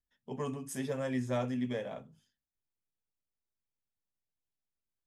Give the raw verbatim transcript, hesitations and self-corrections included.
o produto seja analisado e liberado.